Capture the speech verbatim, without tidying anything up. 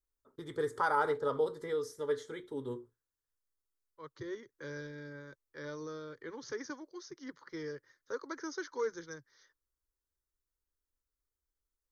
Pedir pra eles pararem, pelo amor de Deus, senão vai destruir tudo. Ok, é, ela. Eu não sei se eu vou conseguir, porque. Sabe como é que são essas coisas, né?